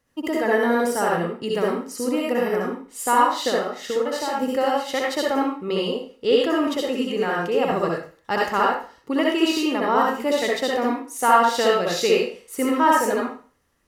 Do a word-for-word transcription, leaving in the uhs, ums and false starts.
गणनानुसारम् इदं सूर्यग्रहणं सा श षोडशाधिक षट्शतं मे एकविंशतिः दिनाङ्के अभवत्, अर्थात् पुलकेशी नवाधिक षट्शतं सा श वर्षे सिंहासनम्